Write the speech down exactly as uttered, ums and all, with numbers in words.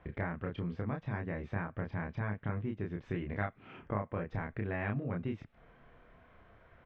การประชุมสมัชชาใหญ่สหประชาชาติครั้งที่เจ็ดสิบสี่นะครับก็เปิดฉากขึ้นแล้วเมื่อวันที่